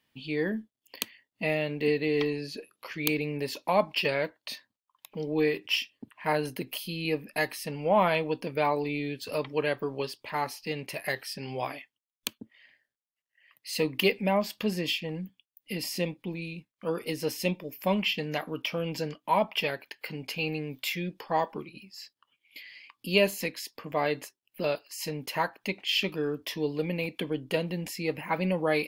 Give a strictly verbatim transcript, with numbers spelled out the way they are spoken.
here, and it is creating this object which has the key of X and Y with the values of whatever was passed into X and Y. So get mouse position is simply or is a simple function that returns an object containing two properties. E S X provides the syntactic sugar to eliminate the redundancy of having to write